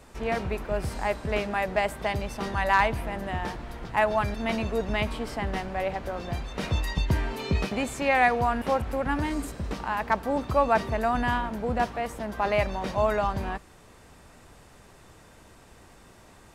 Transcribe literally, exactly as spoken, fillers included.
Here because I played my best tennis of my life and uh, I won many good matches and I'm very happy of that. This year I won four tournaments, Acapulco, Barcelona, Budapest and Palermo, all on uh,